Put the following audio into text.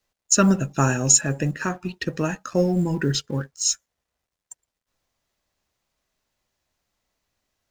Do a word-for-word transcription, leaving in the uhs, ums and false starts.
Some of the files have been copied to Black Hole Motorsports.